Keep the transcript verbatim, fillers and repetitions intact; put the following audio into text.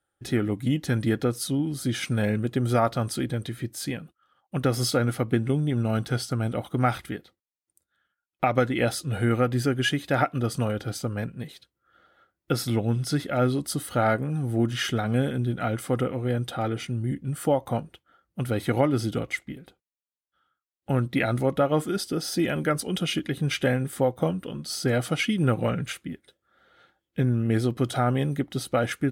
Theologie tendiert dazu, sich schnell mit dem Satan zu identifizieren. Und das ist eine Verbindung, die im Neuen Testament auch gemacht wird. Aber die ersten Hörer dieser Geschichte hatten das Neue Testament nicht. Es lohnt sich also zu fragen, wo die Schlange in den altvorderorientalischen Mythen vorkommt und welche Rolle sie dort spielt. Und die Antwort darauf ist, dass sie an ganz unterschiedlichen Stellen vorkommt und sehr verschiedene Rollen spielt. In Mesopotamien gibt es beispielsweise